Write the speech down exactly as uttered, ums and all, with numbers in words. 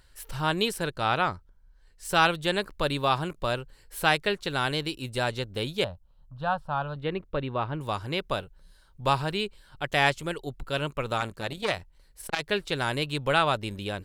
स्थानी सरकारां सार्वजनक परिवहन पर साइकल चलाने दी इजाज़त देइयै जां सार्वजनक परिवहन वाहनें पर बाहरी अटैचमेंट उपकरण प्रदान करियै साइकल चलाने गी बढ़ावा दिंदियां न।